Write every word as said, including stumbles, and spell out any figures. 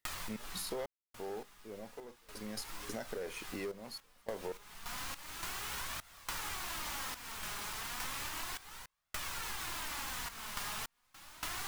não sou a favor, eu não coloquei as minhas filhas na creche, e eu não sou a favor.